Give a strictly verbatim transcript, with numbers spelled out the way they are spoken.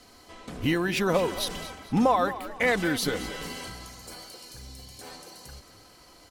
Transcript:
Here is your host, Mark Anderson.